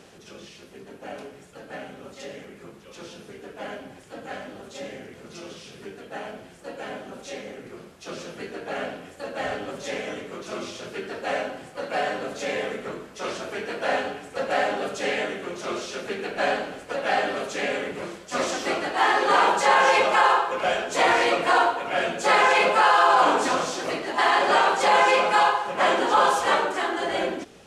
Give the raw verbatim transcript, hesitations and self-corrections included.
Joshua fit the battle, it's the battle of Jericho. Joshua fit the battle, it's the battle of Jericho. Joshua fit the battle, it's the battle of Jericho. Joshua fit the battle, it's the battle of Jericho. Joshua fit the battle, it's the battle of Jericho. Joshua fit the battle, it's the battle of Jericho. Joshua fit the battle, it's the battle of Jericho. Joshua fit the battle of Jericho. Jericho, Jericho. Joshua fit the battle of Jericho, and the walls come tumbling.